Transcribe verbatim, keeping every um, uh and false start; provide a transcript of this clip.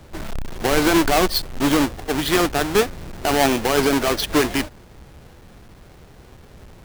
boys and girls দুজন official থাকবে এবং বয়েজ অ্যান্ড গার্লস টোয়েন্টি